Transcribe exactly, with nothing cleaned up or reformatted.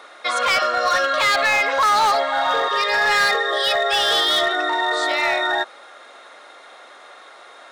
Just had one cavern hole. Get around, you think? Sure.